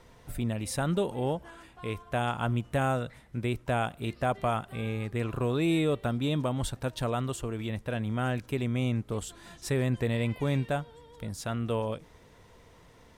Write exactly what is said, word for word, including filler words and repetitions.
finalizando o está a mitad de esta etapa eh, del rodeo. También vamos a estar charlando sobre bienestar animal, qué elementos se deben tener en cuenta, pensando